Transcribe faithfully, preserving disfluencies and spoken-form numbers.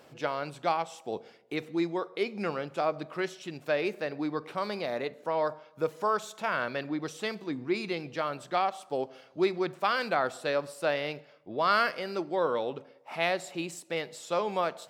John's gospel. If we were ignorant of the Christian faith and we were coming at it for the first time and we were simply reading John's gospel, we would find ourselves saying, why in the world has he spent so much